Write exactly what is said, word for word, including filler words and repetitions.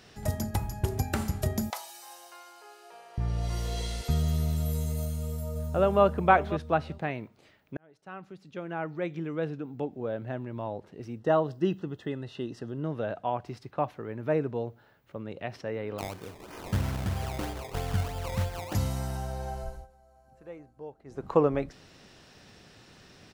Hello and welcome back to A Splash of Paint. Now it's time for us to join our regular resident bookworm, Henry Malt, as he delves deeply between the sheets of another artistic offering available from the S A A Library. Today's book is The Colour Mix